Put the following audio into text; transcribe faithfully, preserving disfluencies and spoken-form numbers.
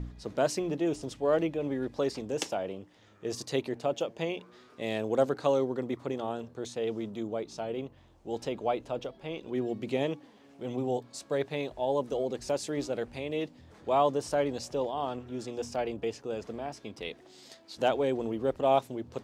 So best thing to do, since we're already going to be replacing this siding, is to take your touch-up paint and whatever color we're going to be putting on, per se, we do white siding, we'll take white touch-up paint. We will begin and we will spray paint all of the old accessories that are painted while this siding is still on, using this siding basically as the masking tape. So that way when we rip it off and we put